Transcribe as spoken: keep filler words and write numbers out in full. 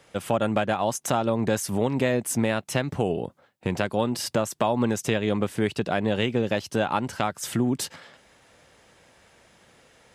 Wir fordern bei der Auszahlung des Wohngelds mehr Tempo. Hintergrund: Das Bauministerium befürchtet eine regelrechte Antragsflut.